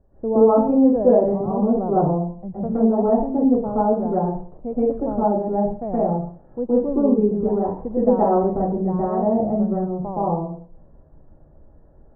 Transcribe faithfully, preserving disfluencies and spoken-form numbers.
The walking is good and almost level, and from the west into Cloud's Rest, take the Cloud's Rest Trail, which will lead direct to the valley by the Nevada and Vernal Falls.